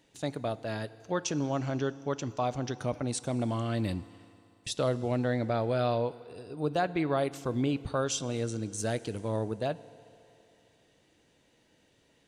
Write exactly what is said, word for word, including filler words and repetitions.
Think about that. Fortune one hundred, Fortune five hundred companies come to mind, and you started wondering about, well, would that be right for me personally as an executive, or would that